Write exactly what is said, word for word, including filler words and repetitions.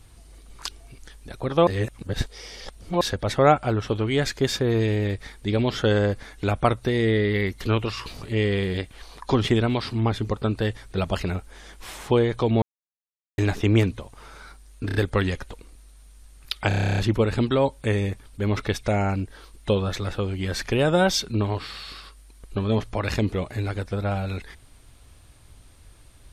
¿De acuerdo? Eh, ¿ves? Se pasa ahora a los autoguías, que es, eh, digamos, eh, la parte que nosotros eh, consideramos más importante de la página. Fue como el nacimiento del proyecto. Así, por ejemplo, eh, vemos que están todas las autoguías creadas. Nos, nos vemos, por ejemplo, en la catedral